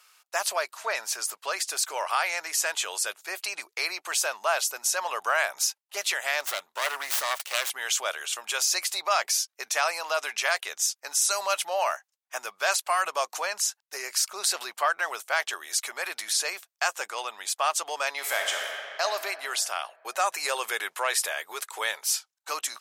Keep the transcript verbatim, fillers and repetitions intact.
That's why Quince is the place to score high-end essentials at fifty to eighty percent less than similar brands. Get your hands on buttery soft cashmere sweaters from just sixty bucks, Italian leather jackets, and so much more. And the best part about Quince, they exclusively partner with factories committed to safe, ethical, and responsible manufacturing. Elevate your style without the elevated price tag with Quince. Go to